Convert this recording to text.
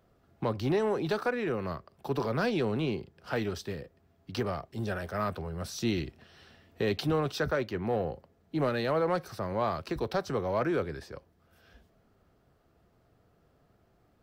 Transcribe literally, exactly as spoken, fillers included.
まあ疑念を抱かれるようなことがないように配慮していけばいいんじゃないかなと思いますし、えー、昨日の記者会見も、今ね、山田真紀子さんは結構立場が悪いわけですよ。